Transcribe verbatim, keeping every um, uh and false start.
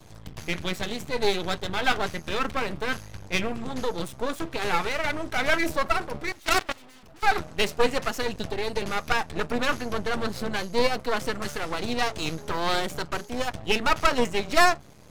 Que pues saliste de Guatemala a Guatepeor para entrar en un mundo boscoso que a la verga nunca había visto tanto pinche. Después de pasar el tutorial del mapa, lo primero que encontramos es una aldea que va a ser nuestra guarida en toda esta partida. Y el mapa desde ya